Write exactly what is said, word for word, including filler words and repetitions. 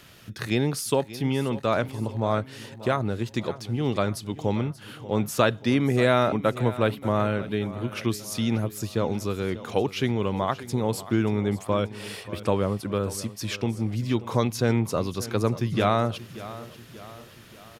Trainings zu optimieren und da einfach noch mal, ja, 'ne richtige Optimierung reinzubekommen. Und seitdem her und da können wir vielleicht mal den Rückschluss ziehen, hat sich ja unsere Coaching oder Marketingausbildung in dem Fall ich glaube, wir haben jetzt über siebzig Stunden Video-Content, also das gesamte Jahr